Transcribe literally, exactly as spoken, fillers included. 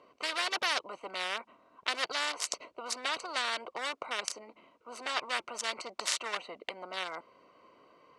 They ran about with the mirror, and at last there was not a land or a person who was not represented distorted in the mirror.